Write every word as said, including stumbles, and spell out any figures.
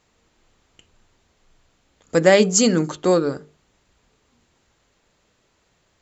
подойди ну кто то